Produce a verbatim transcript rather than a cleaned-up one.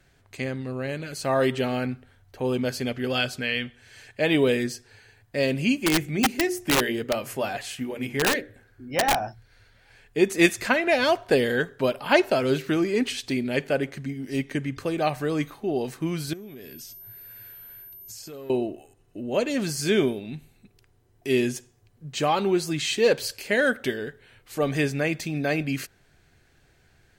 Camarena. Sorry, John. Totally messing up your last name. Anyways, and he gave me his theory about Flash. You want to hear it? Yeah. It's it's kind of out there, but I thought it was really interesting. I thought it could be it could be played off really cool of who Zoom is. So, what if Zoom is John Wesley Shipp's character from his nineteen ninety